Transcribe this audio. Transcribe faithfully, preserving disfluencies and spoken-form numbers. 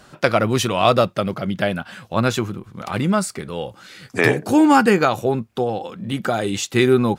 だからむしろああだったのかみたいなお話をありますけど、ええ、どこまでが本当理解しているの